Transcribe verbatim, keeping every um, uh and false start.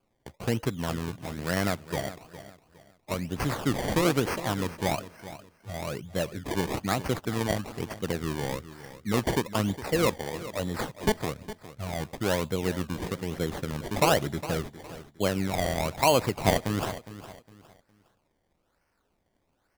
printed money and ran up debt. And this is the service on the debt uh, that exists not just in the United States but everywhere, makes it unpayable and is crippling uh, to our ability to do civilization and society, because when uh, politics happens,